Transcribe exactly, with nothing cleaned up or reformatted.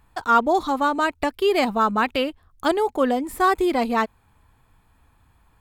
આબોહવામાં ટકી રહેવા માટે અનુકૂલન સાધી રહ્યા